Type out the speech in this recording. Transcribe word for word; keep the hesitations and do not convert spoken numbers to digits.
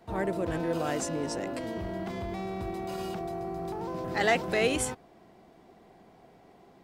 Part of what underlies music. I like bass.